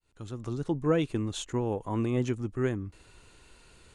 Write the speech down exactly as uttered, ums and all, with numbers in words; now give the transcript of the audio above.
because of the little break in the straw on the edge of the brim.